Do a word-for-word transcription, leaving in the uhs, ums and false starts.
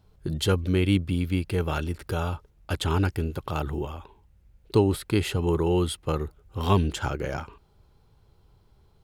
جب میری بیوی کے والد کا اچانک انتقال ہوا تو اس کے شب و روز پر غم چھا گیا۔